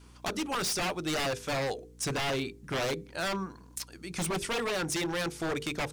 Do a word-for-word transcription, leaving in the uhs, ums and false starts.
I did want to start with the A F L today, Greg, um, because we're three rounds in, round four to kick off